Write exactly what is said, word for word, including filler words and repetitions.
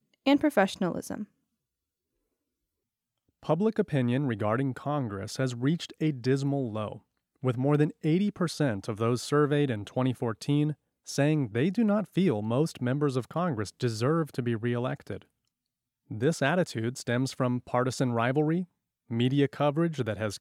and professionalism. Public opinion regarding Congress has reached a dismal low, with more than eighty percent of those surveyed in twenty fourteen saying they do not feel most members of Congress deserve to be reelected. This attitude stems from partisan rivalry, media coverage that has